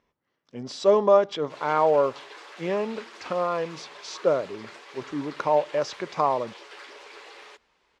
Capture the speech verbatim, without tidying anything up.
And so much of our end times study, which we would call eschatology,